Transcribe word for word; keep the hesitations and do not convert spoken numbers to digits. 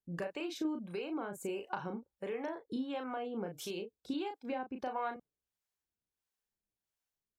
गतेषु द्वे मासे अहं ऋण ई एम् ऐ मध्ये कियत् व्यापितवान्?